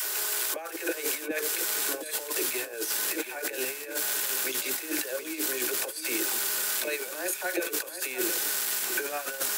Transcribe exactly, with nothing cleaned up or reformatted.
بعد كده هيجي لك مواصفات الجهاز، دي الحاجه اللي هي مش ديتيلز قوي، مش بالتفصيل. طيب انا عايز حاجه بالتفصيل، بمعنى